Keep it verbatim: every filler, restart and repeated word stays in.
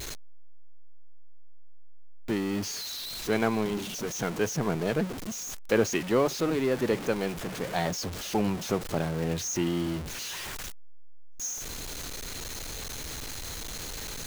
Sí, suena muy interesante de esa manera. Pero sí, yo solo iría directamente a esos puntos para ver si